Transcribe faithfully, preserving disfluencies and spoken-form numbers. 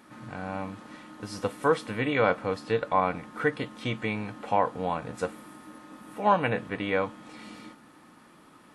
Um, this is the first video I posted on cricket keeping part one. It's a four minute video.